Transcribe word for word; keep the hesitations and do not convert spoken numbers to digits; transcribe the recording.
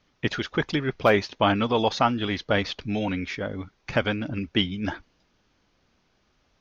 It was quickly replaced by another Los Angeles-based morning show, Kevin and Bean.